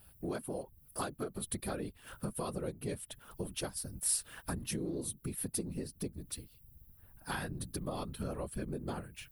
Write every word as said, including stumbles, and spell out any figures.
Wherefore I purpose to carry her father a gift of jacinths and jewels befitting his dignity, and demand her of him in marriage.